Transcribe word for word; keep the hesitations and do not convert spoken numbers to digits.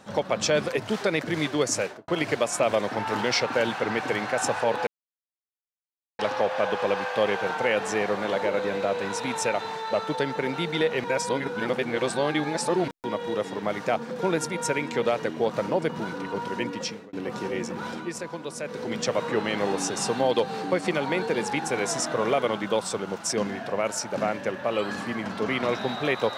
Kopachev è tutta nei primi due set, quelli che bastavano contro il Neuchâtel per mettere in cassaforte la Coppa dopo la vittoria per tre a zero nella gara di andata in Svizzera. Battuta imprendibile e una pura formalità, con le svizzere inchiodate a quota nove punti contro i venticinque delle chieresi. Il secondo set cominciava più o meno allo stesso modo, poi finalmente le svizzere si scrollavano di dosso l'emozione di trovarsi davanti al Palla Ruffini di Torino al completo,